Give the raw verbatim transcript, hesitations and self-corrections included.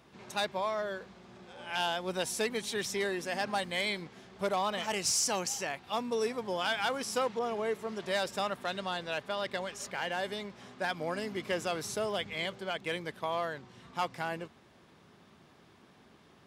Type R uh, with a signature series. I had my name put on it. That is so sick. Unbelievable. I, I was so blown away from the day. I was telling a friend of mine that I felt like I went skydiving that morning because I was so like amped about getting the car and how kind of